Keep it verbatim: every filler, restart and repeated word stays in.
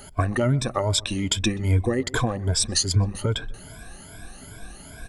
I'm going to ask you to do me a great kindness, Missus Mumford.